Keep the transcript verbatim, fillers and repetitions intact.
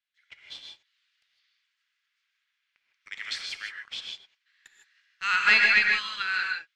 Give us the spring horses. Uh, I, I will, uh,